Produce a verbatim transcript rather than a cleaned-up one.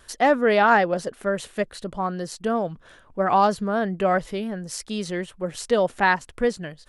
Every eye was at first fixed upon this dome, where Ozma and Dorothy and the Skeezers were still fast prisoners.